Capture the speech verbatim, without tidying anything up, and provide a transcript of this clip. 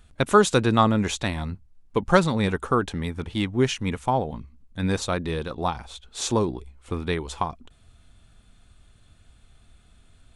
At first I did not understand, but presently it occurred to me that he had wished me to follow him, and this I did at last, slowly, for the day was hot.